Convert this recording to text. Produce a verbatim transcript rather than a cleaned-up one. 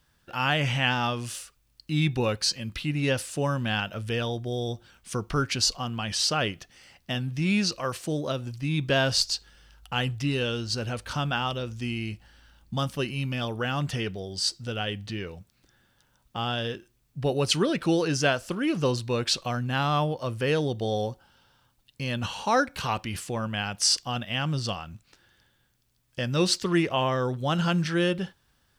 I have ebooks in P D F format available for purchase on my site. And these are full of the best ideas that have come out of the monthly email roundtables that I do. Uh, but what's really cool is that three of those books are now available in hard copy formats on Amazon. And those three are one hundred,